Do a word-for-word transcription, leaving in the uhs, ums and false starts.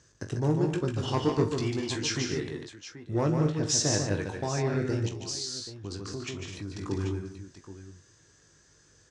At the moment when the hubbub of demons retreated, one would have said that a choir of angels was approaching through the gloom.